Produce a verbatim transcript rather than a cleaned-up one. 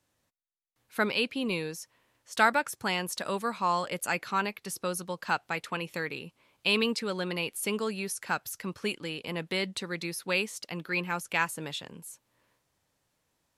From A P News, Starbucks plans to overhaul its iconic disposable cup by twenty thirty, aiming to eliminate single-use cups completely in a bid to reduce waste and greenhouse gas emissions.